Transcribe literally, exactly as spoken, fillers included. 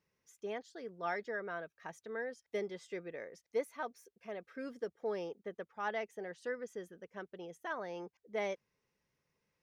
substantially larger amount of customers than distributors. This helps kind of prove the point that the products and or services that the company is selling, that